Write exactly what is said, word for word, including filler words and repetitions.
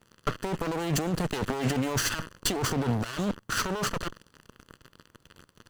পনেরোই জুন থেকে প্রয়োজনীয় সাতটি ওষুধের দাম ষোলো শতাংশ